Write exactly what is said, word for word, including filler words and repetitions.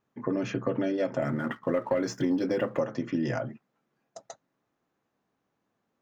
Conosce Cornelia Turner, con la quale stringe dei rapporti filiali.